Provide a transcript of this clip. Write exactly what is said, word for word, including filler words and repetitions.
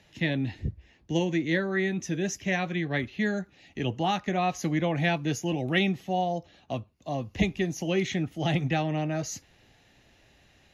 can blow the air into this cavity right here. It'll block it off so we don't have this little rainfall of, of pink insulation flying down on us.